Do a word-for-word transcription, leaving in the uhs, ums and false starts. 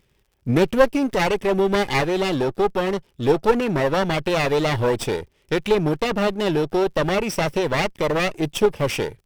Networking કાર્યક્રમોમાં આવેલા લોકો પણ લોકોને મળવા માટે આવેલા હોય છે, એટલે મોટાભાગના લોકો તમારી સાથે વાત કરવા ઇચ્છુક હશે.